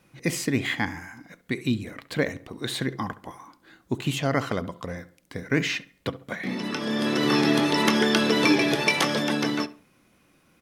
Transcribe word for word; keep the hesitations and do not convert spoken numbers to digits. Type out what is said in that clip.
إسري خا بإير تريلب وإسري أربع وكي شارخ لبقرة رش طبه